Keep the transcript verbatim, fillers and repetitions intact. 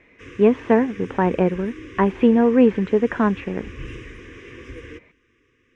"Yes, sir," replied Edward. "I see no reason to the contrary."